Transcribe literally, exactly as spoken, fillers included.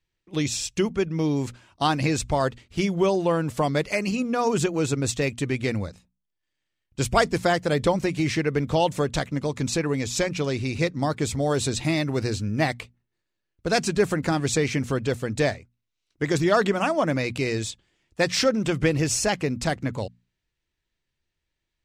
stupid move on his part. He will learn from it, and he knows it was a mistake to begin with. Despite the fact that I don't think he should have been called for a technical, considering essentially he hit Marcus Morris's hand with his neck. But that's a different conversation for a different day. Because the argument I want to make is that shouldn't have been his second technical.